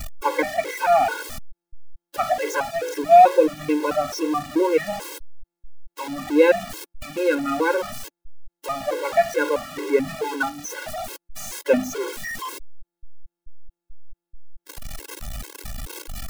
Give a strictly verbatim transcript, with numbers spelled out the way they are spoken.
paket ekstra paket ekstra juga volume empat ratus lima puluh ya. Kemudian ini yang nawar paket siapa bagian pemenang dan seterusnya.